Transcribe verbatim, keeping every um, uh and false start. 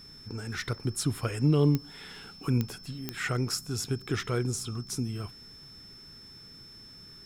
eine Stadt mit zu verändern und die Chance des Mitgestaltens zu nutzen, die ja